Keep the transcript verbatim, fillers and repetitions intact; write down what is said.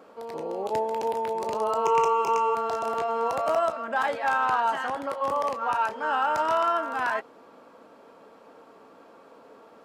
đây à son nô và nó